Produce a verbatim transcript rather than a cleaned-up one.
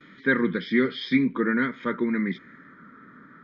Aquesta rotació síncrona fa que una missió